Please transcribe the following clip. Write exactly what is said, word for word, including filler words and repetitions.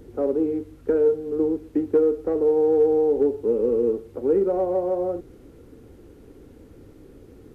Tarlipskem luspike talove, Tarliban.